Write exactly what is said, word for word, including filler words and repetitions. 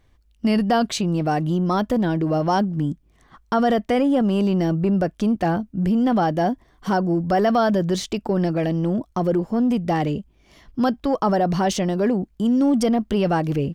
ನಿರ್ದಾಕ್ಷಿಣ್ಯವಾಗಿ ಮಾತನಾಡುವ ವಾಗ್ಮಿ, ಅವರ ತೆರೆಯ ಮೇಲಿನ ಬಿಂಬಕ್ಕಿಂತ ಭಿನ್ನವಾದ ಹಾಗೂ ಬಲವಾದ ದೃಷ್ಟಿಕೋನಗಳನ್ನು ಅವರು ಹೊಂದಿದ್ದಾರೆ ಮತ್ತು ಅವರ ಭಾಷಣಗಳು ಇನ್ನೂ ಜನಪ್ರಿಯವಾಗಿವೆ.